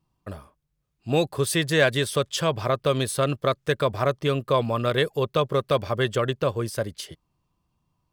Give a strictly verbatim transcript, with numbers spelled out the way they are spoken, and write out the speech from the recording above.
ମୁଁ ଖୁସି ଯେ ଆଜି ସ୍ୱଚ୍ଛ ଭାରତ ମିଶନ ପ୍ରତ୍ୟେକ ଭାରତୀୟଙ୍କ ମନରେ ଓତପ୍ରୋତ ଭାବେ ଜଡ଼ିତ ହୋଇସାରିଛି ।